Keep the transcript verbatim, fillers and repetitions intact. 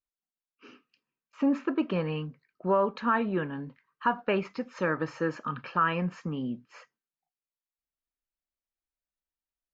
Since the beginning, Guo Tai Yunnan have based its services on clients' needs.